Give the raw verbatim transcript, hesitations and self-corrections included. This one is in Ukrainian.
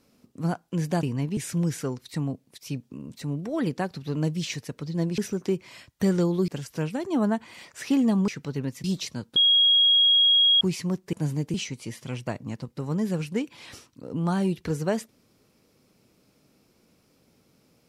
вона не здатна навіть смисл в цьому, в, цій, в цьому болі, так? Тобто навіщо це потрібно, навіщо мислити телеологію страждання, вона схильна мислити, що потрібно це логічно. Якусь мети знайти, що ці страждання. Тобто вони завжди мають призвести